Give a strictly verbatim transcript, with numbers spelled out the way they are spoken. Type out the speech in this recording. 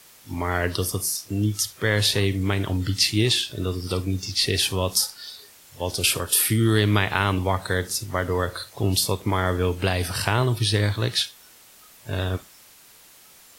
Maar dat dat niet per se mijn ambitie is. En dat het ook niet iets is wat, wat een soort vuur in mij aanwakkert. Waardoor ik constant maar wil blijven gaan of iets dergelijks. Uh,